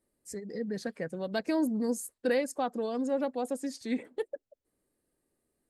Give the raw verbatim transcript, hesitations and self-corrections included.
Você deixa quieto. Daqui uns, uns três, quatro anos eu já posso assistir.